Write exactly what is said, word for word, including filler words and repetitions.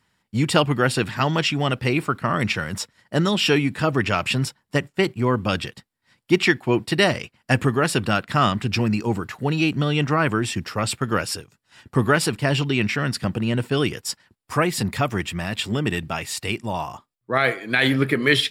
You tell Progressive how much you want to pay for car insurance, and they'll show you coverage options that fit your budget. Get your quote today at Progressive dot com to join the over twenty-eight million drivers who trust Progressive. Progressive Casualty Insurance Company and Affiliates. Price and coverage match limited by state law. Right. Now you look at Michigan,